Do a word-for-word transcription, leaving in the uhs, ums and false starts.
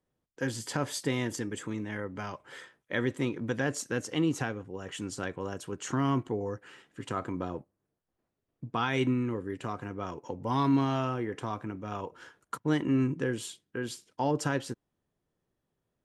there's a tough stance in between there about everything, but that's that's any type of election cycle. That's with Trump, or if you're talking about Biden, or if you're talking about Obama, you're talking about Clinton. There's there's all types of